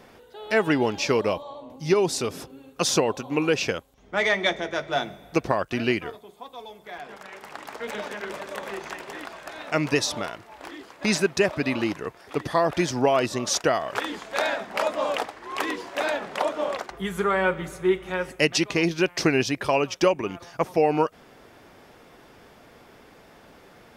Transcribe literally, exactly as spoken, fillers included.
Everyone showed up. Joseph assorted militia, the party leader. And this man. He's the deputy leader, the party's rising star. Educated at Trinity College Dublin, a former